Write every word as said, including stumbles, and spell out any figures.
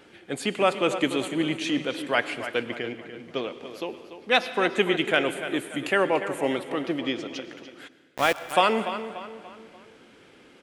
And C plus plus gives us really cheap abstractions that we can build up. So yes, productivity kind of, if we care about performance, productivity is a check. Right? Fun.